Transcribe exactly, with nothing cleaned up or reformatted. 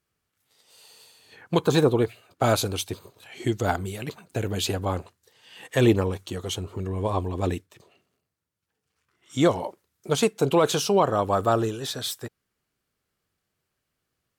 Mutta siitä tuli pääsääntöisesti hyvää mieli. Terveisiä vaan Elinallekin, joka sen minulle aamulla välitti. Joo. No sitten, tuleeko se suoraan vai välillisesti?